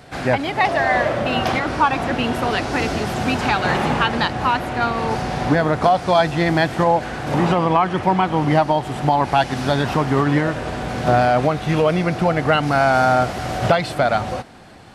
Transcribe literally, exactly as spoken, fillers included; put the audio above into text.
Yes. And you guys are being, your products are being sold at quite a few retailers. You have them at Costco. We have it at Costco, I G A, Metro. These are the larger formats, but we have also smaller packages, as I showed you earlier. Uh, one kilo and even two hundred gram uh, diced feta.